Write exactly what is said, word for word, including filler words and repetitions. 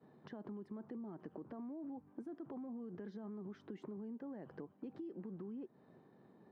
Вчатимуть математику та мову за допомогою державного штучного інтелекту, який будує